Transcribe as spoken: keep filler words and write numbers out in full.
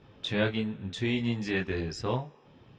죄악인, 죄인인지에 대해서